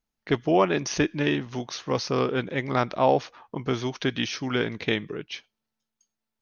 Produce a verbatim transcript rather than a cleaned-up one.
Geboren in Sydney, wuchs Russell in England auf und besuchte die Schule in Cambridge.